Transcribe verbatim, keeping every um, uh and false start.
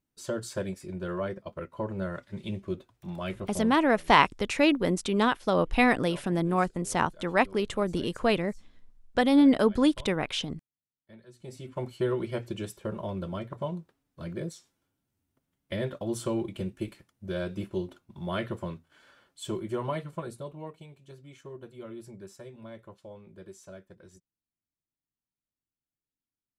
search settings in the right upper corner and input microphone. As a matter of fact, the trade winds do not flow apparently from the north and south directly toward the equator, but in an oblique direction. And as you can see from here, we have to just turn on the microphone like this. And also we can pick the default microphone. So if your microphone is not working, just be sure that you are using the same microphone that is selected as